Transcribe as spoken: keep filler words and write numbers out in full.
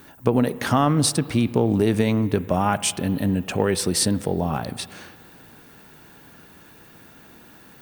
But when it comes to people living debauched and, and notoriously sinful lives,